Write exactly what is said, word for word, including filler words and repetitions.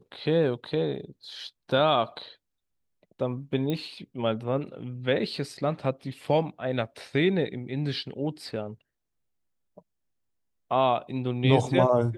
Okay, okay, stark. Dann bin ich mal dran. Welches Land hat die Form einer Träne im Indischen Ozean? A. Indonesien. Nochmal.